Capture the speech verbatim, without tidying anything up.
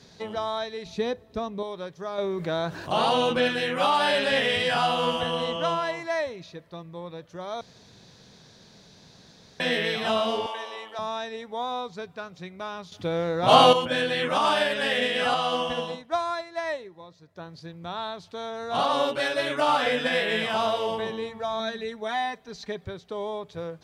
Riley shipped on board a droga. Oh, Billy Riley, oh. Billy Riley shipped on board a droga. Oh. Billy Riley was a dancing master. Oh, Billy Riley, oh. Billy Riley was a dancing master. Oh, Billy Riley, oh. Billy Riley wed the skipper's daughter.